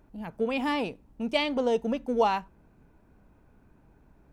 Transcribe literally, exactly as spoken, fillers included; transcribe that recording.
มึงหากูไม่ให้มึงแจ้งไปเลยกูไม่กลัว